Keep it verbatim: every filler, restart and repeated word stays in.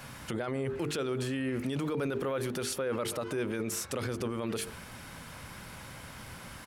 Szukami, uczę ludzi, niedługo będę prowadził też swoje warsztaty, więc trochę zdobywam doświadczenie.